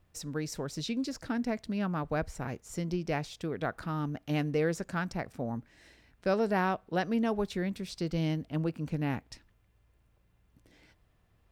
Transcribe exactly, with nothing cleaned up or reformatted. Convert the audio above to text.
some resources, you can just contact me on my website, cindy dash stewart dot com, and there's a contact form. Fill it out. Let me know what you're interested in, and we can connect.